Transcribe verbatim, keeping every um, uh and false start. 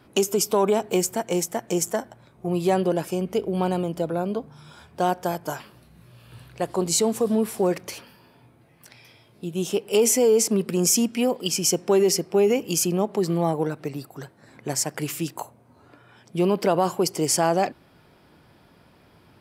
esta historia, esta, esta, esta, humillando a la gente, humanamente hablando, ta, ta, ta. La condición fue muy fuerte. Y dije, ese es mi principio, y si se puede, se puede, y si no, pues no hago la película, la sacrifico. Yo no trabajo estresada.